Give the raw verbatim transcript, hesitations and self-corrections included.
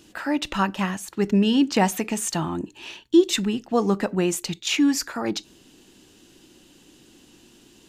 Courage Podcast with me, Jessica Stong. Each week we'll look at ways to choose courage